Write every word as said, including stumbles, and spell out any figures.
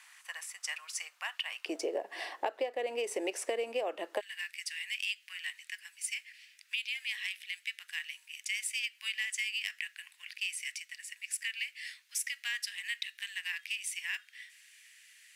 इस तरह से जरूर से एक बार ट्राई कीजिएगा। अब क्या करेंगे, इसे मिक्स करेंगे और ढक्कन लगा के जो है ना एक बॉयल आने तक हम इसे मीडियम या हाई फ्लेम पे पका लेंगे। जैसे एक बॉयल आ जाएगी आप ढक्कन खोल के इसे अच्छी तरह से मिक्स कर ले। उसके बाद जो है ना ढक्कन लगा के इसे आप